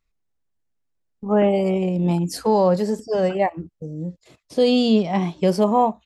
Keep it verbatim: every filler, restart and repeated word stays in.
对，没错，就是这样子。所以，哎，有时候。